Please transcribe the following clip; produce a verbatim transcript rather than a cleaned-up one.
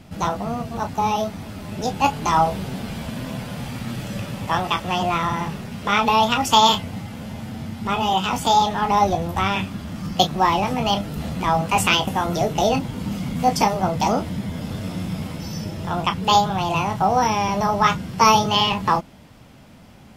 Đầu cũng, cũng ok, viết ít đồ. Còn cặp này là ba D tháo xe, ba D tháo xe em order giùm ta, tuyệt vời lắm anh em. Đầu người ta xài còn giữ kỹ lắm, nước sơn còn chuẩn. Còn cặp đen này là nó của uh, Nova Tena Tột.